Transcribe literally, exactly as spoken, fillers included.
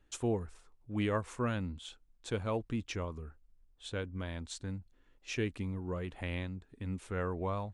Fourth, we are friends to help each other, said Manston, shaking a right hand in farewell.